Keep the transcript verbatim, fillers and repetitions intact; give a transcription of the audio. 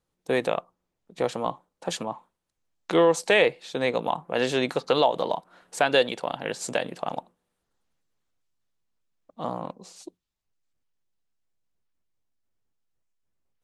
对的，叫什么？它什么？Girls' Day 是那个吗？反正是一个很老的了，三代女团还是四代女团了？嗯，